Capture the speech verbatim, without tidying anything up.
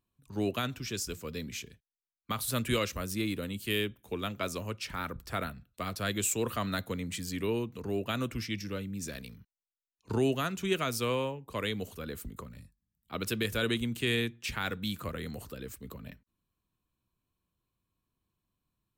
روغن توش استفاده میشه. مخصوصا توی آشپزی ایرانی که کلا غذاها چرب‌ترن و حتی اگه سرخ هم نکنیم چیزی رو، روغن رو توش یه جورایی میزنیم. روغن توی غذا کارهای مختلف میکنه. البته بهتره بگیم که چربی کارهای مختلف میکنه.